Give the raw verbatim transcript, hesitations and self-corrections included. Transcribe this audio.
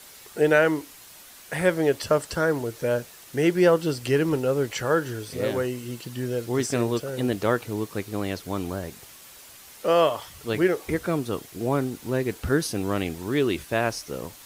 and I'm having a tough time with that. Maybe I'll just get him another charger so yeah. that way he can do that. Or he's going to look, time. in the dark, he'll look like he only has one leg. Oh. Like, we don't... here comes a one-legged person running really fast, though.